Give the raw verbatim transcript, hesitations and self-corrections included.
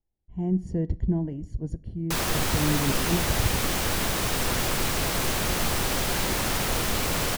Hansard Knolles was accused of being an